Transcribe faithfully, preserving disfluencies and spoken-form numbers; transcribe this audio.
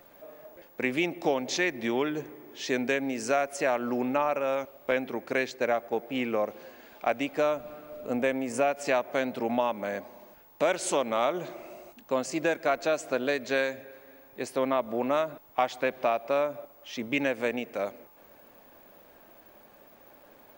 privind concediul și indemnizația lunară pentru creșterea copiilor, adică indemnizația pentru mame. Personal, consider că această lege este una bună, așteptată și binevenită.